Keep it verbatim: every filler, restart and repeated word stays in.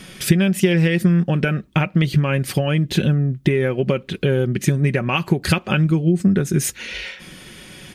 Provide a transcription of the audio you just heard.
finanziell helfen. Und dann hat mich mein Freund, ähm, der Robert, äh, beziehungsweise nee, der Marco Krapp angerufen. Das ist